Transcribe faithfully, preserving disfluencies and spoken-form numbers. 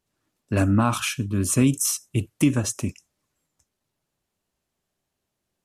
La marche de Zeitz est dévastée.